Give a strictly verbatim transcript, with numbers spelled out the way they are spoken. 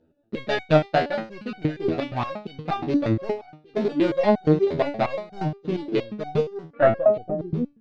Hiện tại trời tại các di tích lịch sử văn hóa trên phạm vi toàn quốc cũng được nêu rõ với báo cáo chi tiết phân tích tài trợ của các di tích.